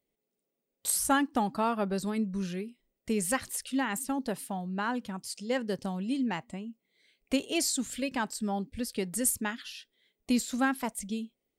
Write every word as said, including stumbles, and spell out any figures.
Tu sens que ton corps a besoin de bouger. Tes articulations te font mal quand tu te lèves de ton lit le matin. Tu es essoufflé quand tu montes plus que dix marches. Tu es souvent fatigué.